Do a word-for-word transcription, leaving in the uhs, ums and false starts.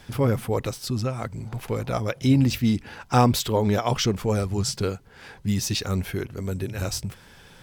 vorher vor, das zu sagen, bevor er da war. Ähnlich wie Armstrong ja auch schon vorher wusste, wie es sich anfühlt, wenn man den ersten